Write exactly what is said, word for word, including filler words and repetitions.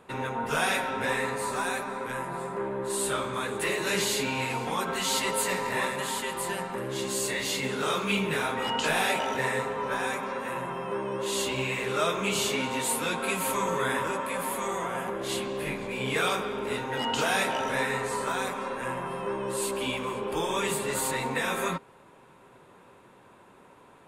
In the black bands, black bands. Suck my dick like she ain't want the shit to end. She said she love me now, but back then, back then, she ain't love me, she just looking for rent. Looking for rent. She picked me up in the black bands, black bands. Scheme of boys, this ain't never